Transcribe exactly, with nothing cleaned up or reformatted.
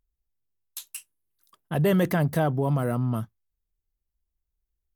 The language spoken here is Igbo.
Adaemeka nke abụọ mara mma.